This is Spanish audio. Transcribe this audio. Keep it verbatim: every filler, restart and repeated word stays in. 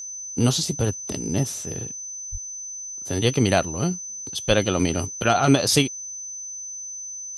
No sé si pertenece. Tendría que mirarlo, ¿eh? Espera que lo miro. Pero hazme- sí,